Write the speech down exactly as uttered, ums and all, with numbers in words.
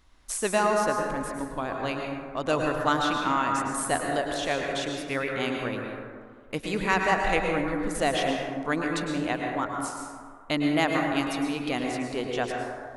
Savelle, said the principal quietly, although her flashing eyes and set lips showed that she was very angry. If you have that paper in your possession, bring it to me at once, and never answer me again as you did just